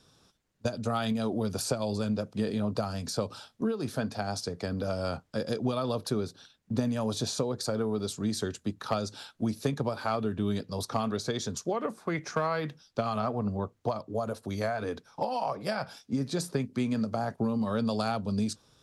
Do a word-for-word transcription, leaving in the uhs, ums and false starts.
that drying out where the cells end up get, you know, dying. So really fantastic. And uh, I, what I love too is Danielle was just so excited over this research because we think about how they're doing it in those conversations. What if we tried, no, that wouldn't work, but what if we added? Oh yeah, you just think being in the back room or in the lab when these